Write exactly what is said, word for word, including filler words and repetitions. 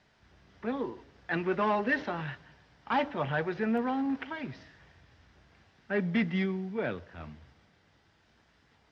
Well, and with all this, I, I thought I was in the wrong place. I bid you welcome.